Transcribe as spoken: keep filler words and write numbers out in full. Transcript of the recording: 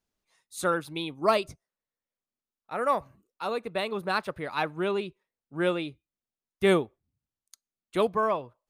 serves me right. I don't know. I like the Bengals matchup here. I really, really do. Joe Burrow